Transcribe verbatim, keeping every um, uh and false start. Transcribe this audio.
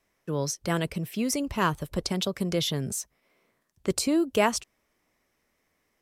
down a confusing path of potential conditions. The two gastro